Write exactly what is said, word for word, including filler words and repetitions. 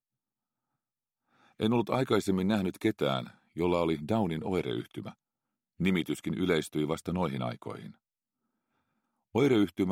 En ollut aikaisemmin nähnyt ketään, jolla oli Downin oireyhtymä. Nimityskin yleistyi vasta noihin aikoihin. Oireyhtymä